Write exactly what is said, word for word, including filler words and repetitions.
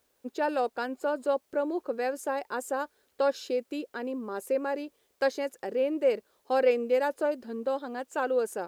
हांगच्या लोकांचो जो प्रमुख वेवसाय आसा तो शेती आनी मासेमारी तशेंच रेंदेर हो रेंदेराचोय धंदो हांगा चालू आसा.